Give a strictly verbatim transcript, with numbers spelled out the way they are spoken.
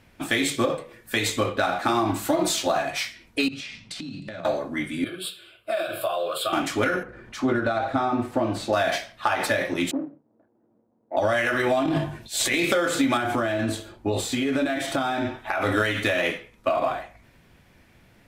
Facebook, facebook.com front slash HTL Reviews. And follow us on Twitter, twitter.com front slash high tech leash. All right, everyone, stay thirsty, my friends. We'll see you the next time. Have a great day. Bye-bye.